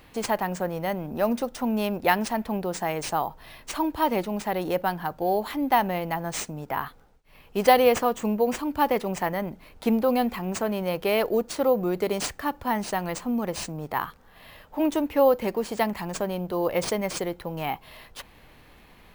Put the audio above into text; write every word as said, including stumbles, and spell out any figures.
지사 당선인은 영축 총림 양산통도사에서 성파 대종사를 예방하고 환담을 나눴습니다. 이 자리에서 중봉 성파 대종사는 김동연 당선인에게 옷으로 물들인 스카프 한 쌍을 선물했습니다. 홍준표 대구시장 당선인도 에스엔에스를 통해